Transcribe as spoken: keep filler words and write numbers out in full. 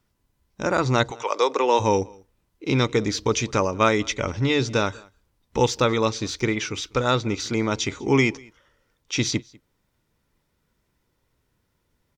Raz nakúkla do brlohov, inokedy spočítala vajíčka v hniezdach, postavila si skrýšu z prázdnych slímačích ulít, či si